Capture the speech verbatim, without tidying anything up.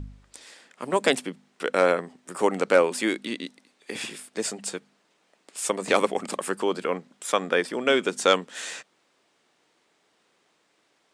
I'm not going to be um, recording the bells. You, you, if you've listened to some of the other ones that I've recorded on Sundays, you'll know that um,